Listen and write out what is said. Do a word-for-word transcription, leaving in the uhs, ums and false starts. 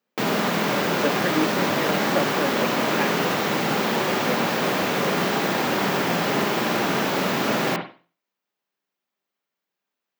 The producer cannot suffer like package.